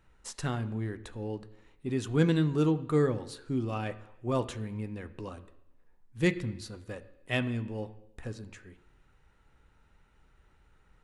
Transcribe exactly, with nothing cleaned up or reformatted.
This time, we are told, it is women and little girls who lie weltering in their blood, victims of that amiable peasantry.